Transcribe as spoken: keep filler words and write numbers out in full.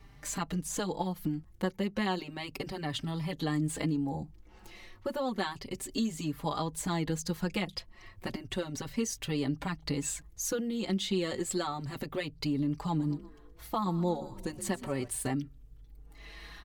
happens so often that they barely make international headlines anymore. With all that, it's easy for outsiders to forget that in terms of history and practice, Sunni and Shia Islam have a great deal in common, far more than separates them.